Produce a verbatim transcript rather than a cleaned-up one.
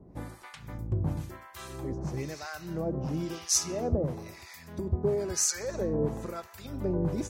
Se ne vanno a giro insieme tutte le sere fra bimbe in discoteca.